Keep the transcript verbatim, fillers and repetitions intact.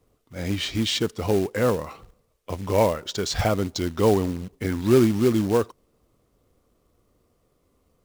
man, he, he shifted the whole era of guards that's having to go and, and really, really work